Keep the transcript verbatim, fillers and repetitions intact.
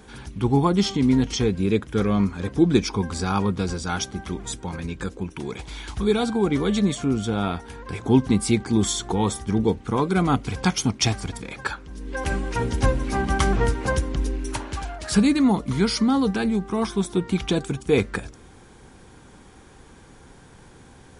Dugogodišnjim inače direktorom Republičkog zavoda za zaštitu spomenika kulture. Ovi razgovori vođeni su za taj kultni ciklus Gost drugog programa pre tačno četvrt veka. Sad idemo još malo dalje u prošlost od tih četvrt veka.